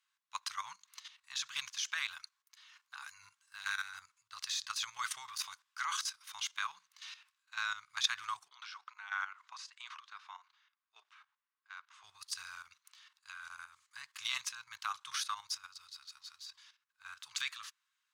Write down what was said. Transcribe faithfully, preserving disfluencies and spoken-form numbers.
patroon en ze beginnen te spelen. Nou, en, uh, dat, is, dat is een mooi voorbeeld van kracht van spel. Uh, maar zij doen ook onderzoek naar wat is de invloed daarvan op uh, bijvoorbeeld uh, uh, cliënten, mentale toestand, uh, het, het, het, het, het ontwikkelen